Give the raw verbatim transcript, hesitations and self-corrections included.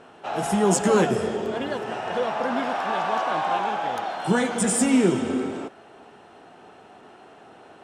It feels good. Great to see you.